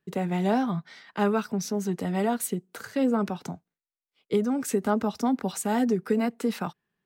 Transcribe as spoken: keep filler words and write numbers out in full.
ta valeur, avoir conscience de ta valeur, c'est très important. Et donc, c'est important pour ça de connaître tes forces.